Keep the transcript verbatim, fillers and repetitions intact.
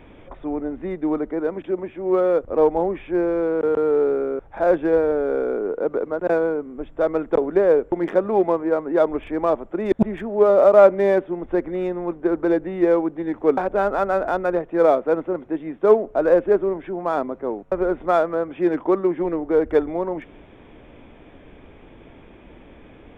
ولا نزيد ولا كذا، مش مش راهو ماهوش حاجه معناها مش تعمل لا، هم يخلوهم يعملوا الشيما في الطريق، يشوفوا اراء الناس والمساكنين والبلديه والدين الكل. حتى عندنا الاحتراس، انا سنه في التجهيز تو على اساس نشوفوا معاهم هكا، اسمع مشينا الكل وجونا كلمونا